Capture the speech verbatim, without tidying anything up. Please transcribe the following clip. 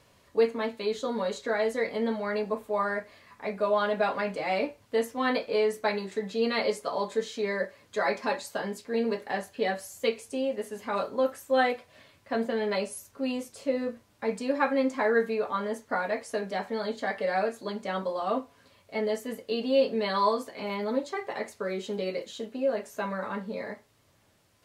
with my facial moisturizer in the morning before I go on about my day. This one is by Neutrogena. It's the Ultra Sheer Dry Touch Sunscreen with S P F sixty. This is how it looks like. Comes in a nice squeeze tube. I do have an entire review on this product, so definitely check it out. It's linked down below. And this is eighty-eight mils, and let me check the expiration date. It should be like somewhere on here.